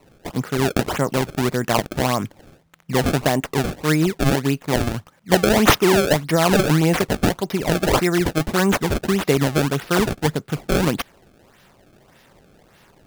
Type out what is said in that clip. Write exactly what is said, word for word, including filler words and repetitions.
and create at shortwave theater dot com. This event is free and a week long. The Bourne School of Drama and Music Faculty Art Series returns this Tuesday, November first, with a performance